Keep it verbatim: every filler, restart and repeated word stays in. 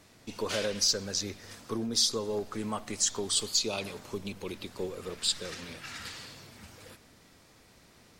koherence mezi průmyslovou, klimatickou, sociálně obchodní politikou Evropské unie.